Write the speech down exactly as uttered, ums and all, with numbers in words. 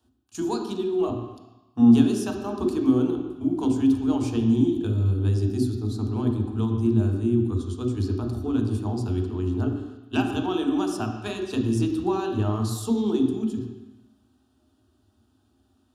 tu vois qu'il est loin. Mmh. Il y avait certains Pokémon où, quand tu les trouvais en shiny, euh, bah, ils étaient tout simplement avec une couleur délavée ou quoi que ce soit, tu ne sais pas trop la différence avec l'original. Là, vraiment, les Luma, ça pète, il y a des étoiles, il y a un son et tout. Tu...